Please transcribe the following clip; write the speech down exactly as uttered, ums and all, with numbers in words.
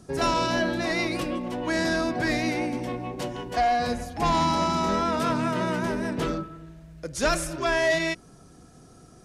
Darling, we'll be as one. Just wait.